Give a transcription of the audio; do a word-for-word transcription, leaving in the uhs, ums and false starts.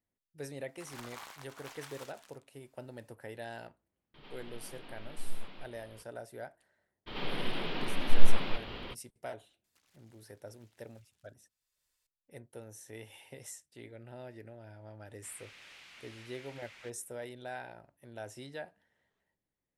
Pues mira que sí me, yo creo que es verdad, porque cuando me toca ir a pueblos cercanos, aledaños a la ciudad, eh, pues se hace en algo municipal, en busetas intermunicipales. Entonces, yo digo, no, yo no me voy a mamar esto. Entonces yo llego, me acuesto ahí en la, en la silla